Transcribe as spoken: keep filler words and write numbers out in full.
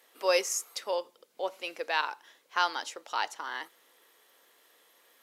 boys talk or think about how much reply time